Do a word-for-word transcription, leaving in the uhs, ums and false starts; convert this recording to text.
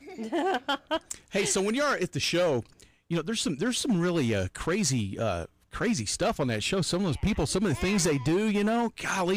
Hey, so when you're at the show, you know, there's some there's some really uh, crazy uh, crazy stuff on that show. Some of those people, some of the things they do, you know, golly.